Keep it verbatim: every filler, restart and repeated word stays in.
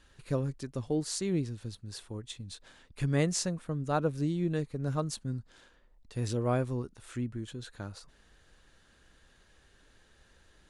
He collected the whole series of his misfortunes, commencing from that of the eunuch and the huntsman to his arrival at the freebooter's castle.